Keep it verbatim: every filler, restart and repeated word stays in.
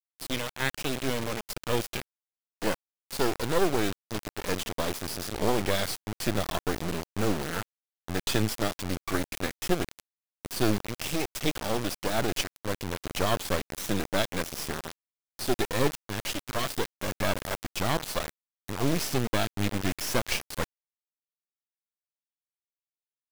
you know, actually doing what it's supposed to. Yeah. So another way to look at the edge devices is an oil and gas should not operate in the middle of nowhere, and there tends not to be great connectivity. So you can't take all this data that you're collecting at the job site and send it back necessarily. So the edge can actually process that data at the job site and only send back maybe the exceptions, like